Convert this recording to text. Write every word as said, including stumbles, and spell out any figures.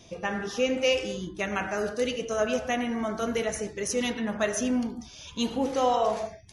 que están vigentes y que han marcado historia y que todavía están en un montón de las expresiones. Entonces nos parecía injusto